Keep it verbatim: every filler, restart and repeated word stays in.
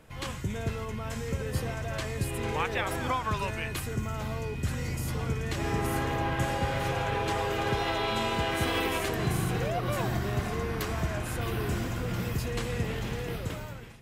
Watch out, scoot over a little bit.